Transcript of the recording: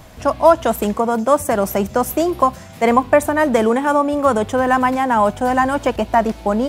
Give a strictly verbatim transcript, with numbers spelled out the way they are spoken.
ocho ocho, cinco dos dos, cero seis dos cinco. Tenemos personal de lunes a domingo de ocho de la mañana a ocho de la noche que está disponible